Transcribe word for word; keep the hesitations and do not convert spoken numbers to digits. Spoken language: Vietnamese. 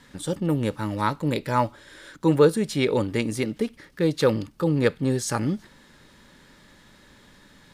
sản xuất nông nghiệp hàng hóa công nghệ cao, cùng với duy trì ổn định diện tích cây trồng công nghiệp như sắn,